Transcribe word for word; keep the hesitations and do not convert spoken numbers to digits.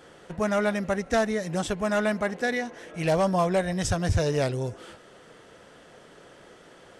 Se pueden hablar en paritaria, no se pueden hablar en paritaria y la vamos a hablar en esa mesa de diálogo.